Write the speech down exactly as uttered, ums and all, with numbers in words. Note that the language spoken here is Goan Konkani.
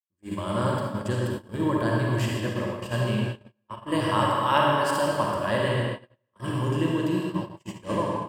विमानांत म्हज्या दोनूय वटांनी बशिल्ल्या प्रवाशांनी आपले हात आर्मरॅस्टार पातळायले आनी मदले मदीं हांव चिड्डलों.